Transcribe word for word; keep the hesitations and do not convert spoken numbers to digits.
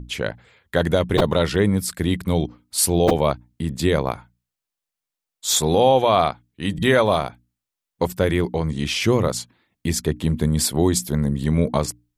Ивановича, когда Преображенец крикнул «Слово и дело!». «Слово и дело!» — повторил он еще раз и с каким-то несвойственным ему озлоблением